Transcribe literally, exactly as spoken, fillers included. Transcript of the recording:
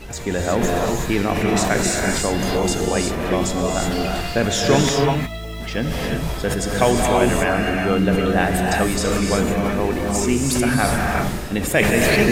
muscular health, even after it's totally controlled loss of weight and class and all that. They have a strong function, so if there's a cold flying around and you're a loving lad, tell yourself you won't get cold, it seems to have an effect.